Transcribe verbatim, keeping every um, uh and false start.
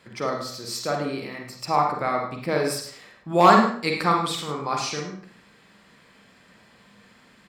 drugs to study and to talk about because, one, it comes from a mushroom.